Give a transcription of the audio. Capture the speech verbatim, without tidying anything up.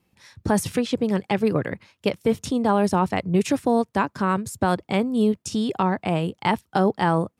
plus free shipping on every order. Get fifteen dollars off at Nutrafol dot com, spelled N U T R A F O L